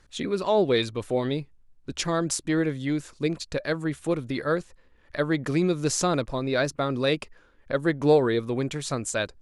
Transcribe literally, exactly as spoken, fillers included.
She was always before me, the charmed spirit of youth linked to every foot of the earth, every gleam of the sun upon the icebound lake, every glory of the winter sunset.